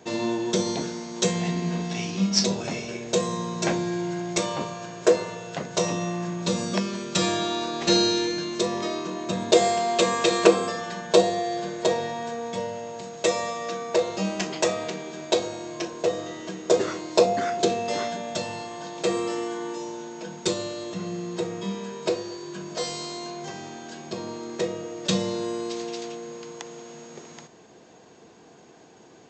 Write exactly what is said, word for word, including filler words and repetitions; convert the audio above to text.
and fades away.